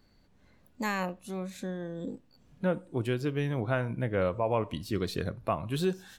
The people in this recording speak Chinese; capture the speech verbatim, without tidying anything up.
那就是那我觉得这边我看那个包包的笔记有个写很棒，就是